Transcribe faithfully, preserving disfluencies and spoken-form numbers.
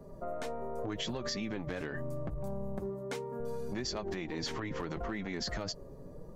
which looks even better. This update is free for the previous customers.